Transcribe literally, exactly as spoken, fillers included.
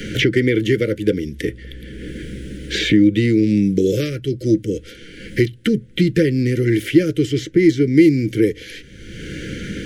ciò che emergeva rapidamente. Si udì un boato cupo e tutti tennero il fiato sospeso mentre